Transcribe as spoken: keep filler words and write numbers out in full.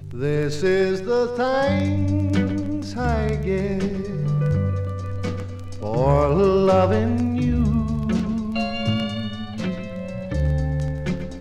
This is the thanks I give for loving you.